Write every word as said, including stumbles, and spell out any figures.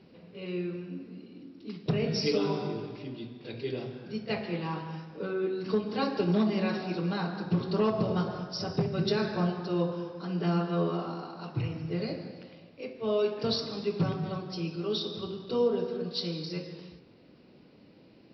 Eh, il prezzo il film di Takela, di Takela eh, il contratto non era firmato purtroppo, ma sapevo già quanto andavo a, a prendere. E poi Toscan du Pain Plantier, grosso produttore francese,